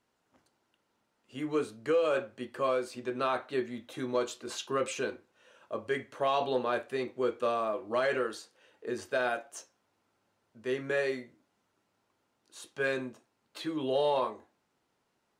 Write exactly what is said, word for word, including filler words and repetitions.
He was good because he did not give you too much description. A big problem, I think, with uh, writers is that they may spend too long